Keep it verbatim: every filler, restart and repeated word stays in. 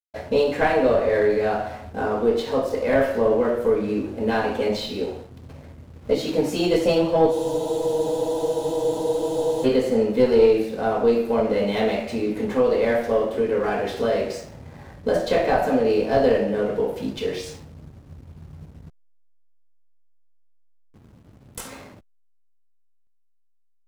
main triangle area, uh, which helps the airflow work for you and not against you. As you can see, the same holds latest in Villiers uh, waveform dynamic to control the airflow through the rider's legs. Let's check out some of the other notable features.